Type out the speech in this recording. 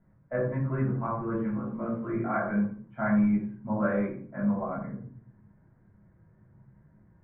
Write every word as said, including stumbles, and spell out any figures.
Ethnically, the population was mostly Ivan, Chinese, Malay, and Melanau.